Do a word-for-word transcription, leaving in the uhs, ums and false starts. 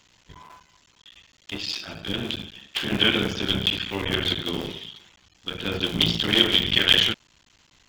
This happened two hundred seventy-four years ago, but as the mystery of incarnation